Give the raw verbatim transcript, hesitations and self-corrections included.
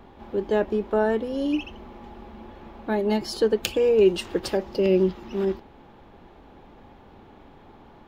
Would that be Buddy? Right next to the cage, protecting my